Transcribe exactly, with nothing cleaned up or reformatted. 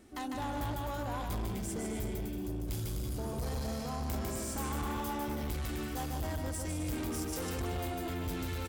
And I love what I can say, forever on the side that never seems to end.